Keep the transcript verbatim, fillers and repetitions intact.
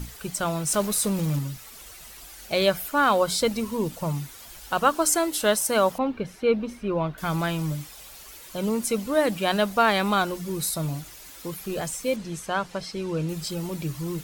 kita wɔn nsa bosom ne mu. Ɛyɛ fa a wɔhyɛ de huru kɔm. Abakɔsɛm kyerɛ sɛ ɔkɔm kɛseɛ bi sii wɔn kraman mu. Ɛno nti bere aduane baa yɛ maa no buu so no, ofiri aseɛ di saa afahyɛ wɔ anigye mu de huru